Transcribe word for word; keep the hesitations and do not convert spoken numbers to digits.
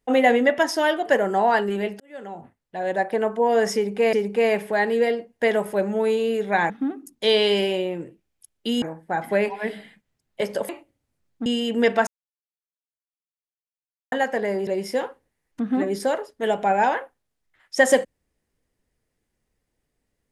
Mira, a mí me pasó algo, pero no, al nivel tuyo no. La verdad que no puedo decir que, decir que fue a nivel, pero fue muy raro. Ujú. Eh, y o sea, fue, esto fue, y me pasaba la televisión, Ujú. televisor, me lo apagaban. O sea, se